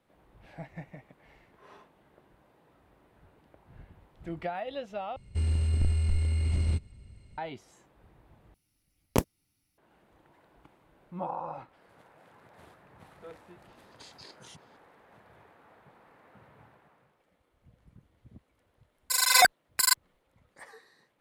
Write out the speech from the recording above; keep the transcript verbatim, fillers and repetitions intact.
Du geile Sau. Eis. Ma. Das ist